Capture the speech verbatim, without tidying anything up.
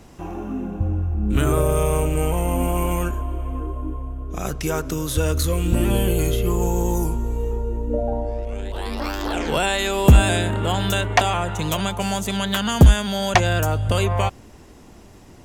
Mi amor, a ti a tu sexo miss you. Wey, wey, ¿dónde estás? Chingame como si mañana me muriera. Estoy pa'